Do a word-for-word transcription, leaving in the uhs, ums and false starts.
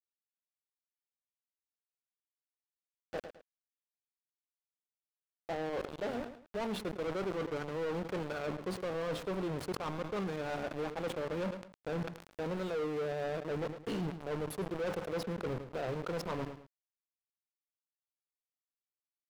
آه لا لا مش للدرجة دي برضه، يعني هو ممكن آه، بص هو الشغل الموسيقى عامة هي هي حالة شعورية، فاهم؟ يعني أنا لو آه، لو م- لو مبسوط دلوقتي خلاص ممكن لا ممكن أسمع